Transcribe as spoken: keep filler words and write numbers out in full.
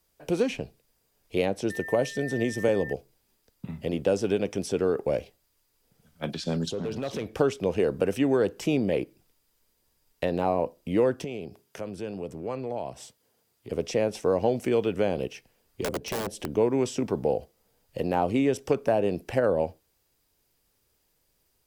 position. He answers the questions and he's available. Mm. And he does it in a considerate way. So there's nothing personal here. But if you were a teammate and now your team comes in with one loss, you have a chance for a home field advantage. You have a chance to go to a Super Bowl. And now he has put that in peril.